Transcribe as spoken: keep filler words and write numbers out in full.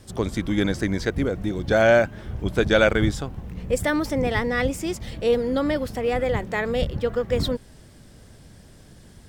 constituyen esta iniciativa. Digo, ya usted ya la revisó. Estamos en el análisis, eh, no me gustaría adelantarme, yo creo que es un